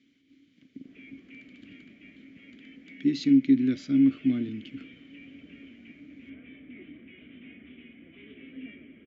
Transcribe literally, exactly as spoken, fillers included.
Песенки для самых маленьких.